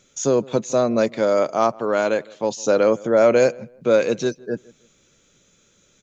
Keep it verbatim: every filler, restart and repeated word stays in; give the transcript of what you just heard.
So it puts on like a operatic falsetto throughout it, but it just it,